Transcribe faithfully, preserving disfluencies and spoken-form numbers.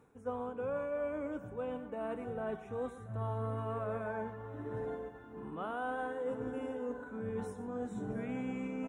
is on earth when Daddy lights your star, my little Christmas tree.